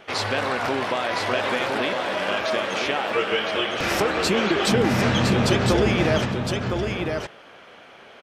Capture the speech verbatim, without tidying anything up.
Veteran move by Fred VanVleet. Knocks down the shot. thirteen to two to take the lead after to take the lead after.